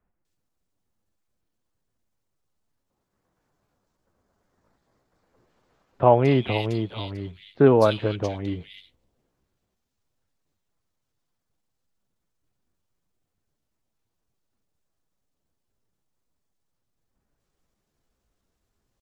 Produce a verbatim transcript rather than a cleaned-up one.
同意，同意，同意，这完全同意。